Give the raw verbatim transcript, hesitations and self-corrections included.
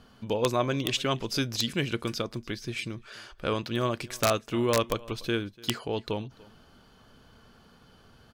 bylo oznámený, ještě mám pocit dřív, než dokonce na tom PlayStationu. On to měl na Kickstarteru, ale pak prostě ticho o tom.